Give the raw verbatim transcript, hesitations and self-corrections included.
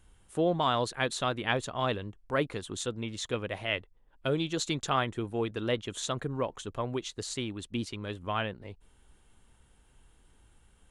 Four miles outside the outer island, breakers were suddenly discovered ahead, only just in time to avoid the ledge of sunken rocks upon which the sea was beating most violently.